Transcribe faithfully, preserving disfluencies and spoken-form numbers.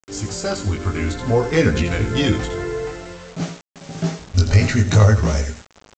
successfully produced more energy than it used. The Patriot Card Writer.